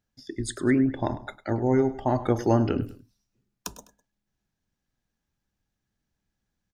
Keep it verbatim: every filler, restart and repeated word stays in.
is Green Park, a royal park of London.